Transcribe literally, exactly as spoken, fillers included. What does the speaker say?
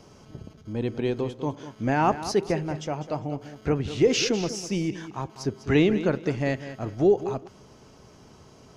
मेरे प्रिय दोस्तों, मैं आपसे कहना चाहता हूं, प्रभु यीशु मसीह आपसे प्रेम करते हैं और वो आप